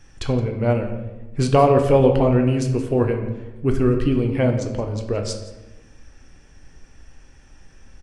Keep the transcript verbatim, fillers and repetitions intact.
tone and manner. His daughter fell upon her knees before him, with her appealing hands upon his breast.